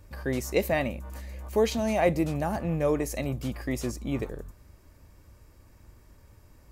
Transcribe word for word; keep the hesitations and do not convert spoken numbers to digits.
decrease, if any. Fortunately, I did not notice any decreases either.